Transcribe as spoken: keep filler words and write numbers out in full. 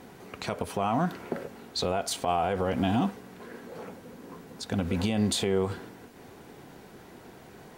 cup of flour. So that's five right now. It's going to begin to